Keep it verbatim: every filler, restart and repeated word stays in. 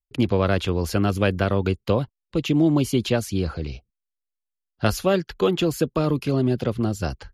не поворачивался назвать дорогой то, почему мы сейчас ехали. Асфальт кончился пару километров назад.